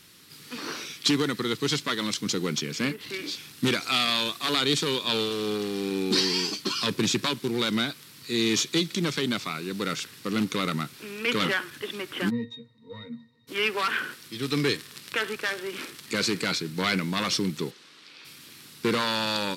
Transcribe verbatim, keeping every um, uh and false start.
Sí, bueno, però després es paguen les conseqüències, eh? Sí, sí. Mira, a l'Ares el, el, el principal problema és... Ell quina feina fa? Ja veuràs, parlem clarament. Metge, Clar. és metge. Metge, bueno. Jo igual. I tu també? Quasi, quasi. Quasi, quasi. Bueno, mal assumpto. Però